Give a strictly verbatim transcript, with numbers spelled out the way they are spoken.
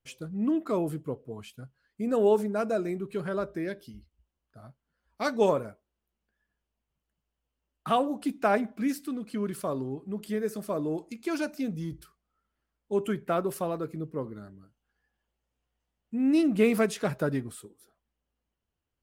nunca houve proposta e não houve nada além do que eu relatei aqui. Tá? Agora, algo que está implícito no que Uri falou, no que Anderson falou e que eu já tinha dito, ou tuitado ou falado aqui no programa. Ninguém vai descartar Diego Souza.